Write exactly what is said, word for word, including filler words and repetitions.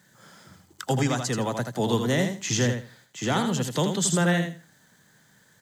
obyvateľov a tak podobne. Čiže, čiže áno, že v tomto smere